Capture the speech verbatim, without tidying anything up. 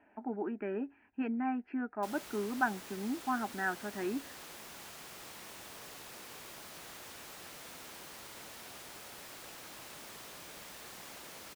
của Bộ Y tế, hiện nay chưa có bất cứ bằng chứng khoa học nào cho thấy